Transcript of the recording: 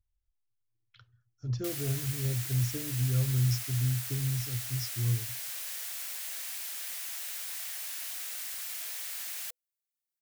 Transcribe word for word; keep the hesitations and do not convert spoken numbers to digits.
Until then he had considered the omens to be things of this world.